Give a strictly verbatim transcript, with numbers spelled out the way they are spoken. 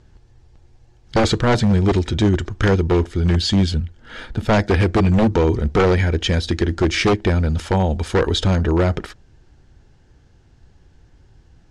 There was surprisingly little to do to prepare the boat for the new season. The fact that it had been a new boat and barely had a chance to get a good shakedown in the fall before it was time to wrap it